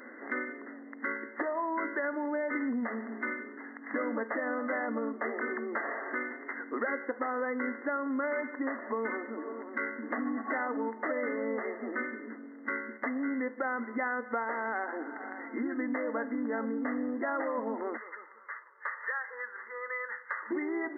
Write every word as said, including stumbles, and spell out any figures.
Told them already, so much of them obey. Rastafari is so merciful, these I will pray. See me from the outside, even though I see a me, I won't. That is beginning.